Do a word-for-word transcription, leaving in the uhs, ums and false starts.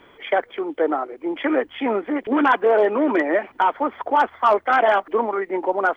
și acțiuni penale. Din cele cincizeci, una de renume a fost cu asfaltarea drumului din comuna